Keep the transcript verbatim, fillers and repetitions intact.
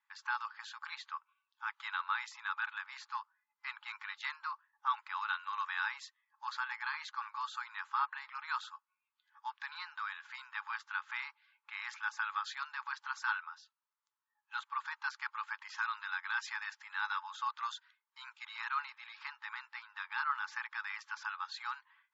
estado Jesucristo, a quien amáis sin haberle visto, en quien creyendo, aunque ahora no lo veáis, os alegráis con gozo inefable y glorioso, obteniendo el fin de vuestra fe, que es la salvación de vuestras almas. Los profetas que profetizaron de la gracia destinada a vosotros, inquirieron y diligentemente indagaron acerca de esta salvación,